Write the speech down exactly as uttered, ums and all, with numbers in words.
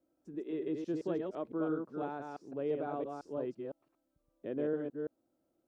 it's just like upper class layabouts, like, and they're